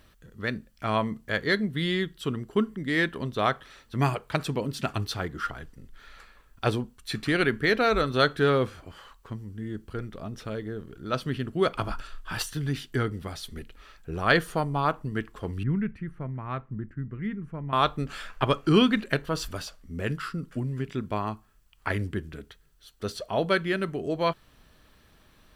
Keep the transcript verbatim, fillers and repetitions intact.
wenn ähm, er irgendwie zu einem Kunden geht und sagt, sag mal, kannst du bei uns eine Anzeige schalten? Also zitiere den Peter, dann sagt er, oh, komm, nee, Print-Anzeige, lass mich in Ruhe. Aber hast du nicht irgendwas mit Live-Formaten, mit Community-Formaten, mit hybriden Formaten, aber irgendetwas, was Menschen unmittelbar einbindet? Ist das auch bei dir eine Beobachtung?